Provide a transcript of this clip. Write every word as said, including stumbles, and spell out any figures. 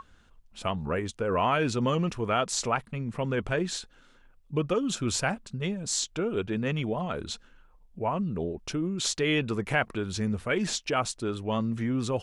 Some raised their eyes a moment without slackening from their pace, but those who sat ne'er stirred in any wise. One or two stared the captives in the face, just as one views a